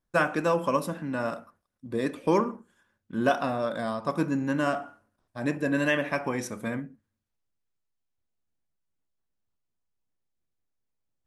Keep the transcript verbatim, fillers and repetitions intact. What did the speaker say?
ساعة كده وخلاص احنا بقيت حر. لا آه، اعتقد اننا هنبدأ اننا نعمل حاجة كويسة، فاهم؟